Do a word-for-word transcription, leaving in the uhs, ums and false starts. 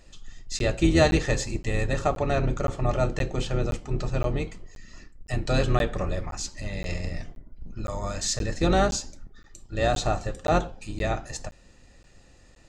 Si aquí ya eliges y te deja poner micrófono Realtek U S B dos punto cero mic, entonces no hay problemas. Eh, lo seleccionas, le das a aceptar y ya está.